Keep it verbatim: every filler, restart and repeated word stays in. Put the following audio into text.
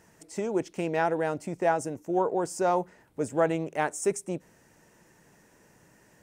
two, which came out around two thousand four or so, was running at sixty.